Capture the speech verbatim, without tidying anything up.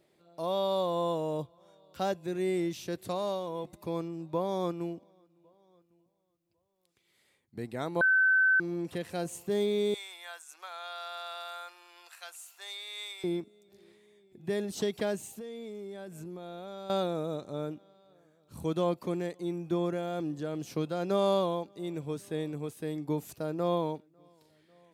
آه قدری شتاب کن بانو. بگم که خسته ای از من، خسته ای دل شکسته ای از من. خدا کنه این دورم جمع شدنا، این حسین حسین گفتنا